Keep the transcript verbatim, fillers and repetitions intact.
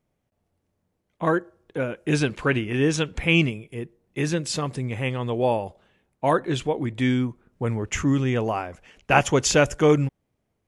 Art uh, isn't pretty. It isn't painting. It isn't something you hang on the wall. Art is what we do when we're truly alive. That's what Seth Godin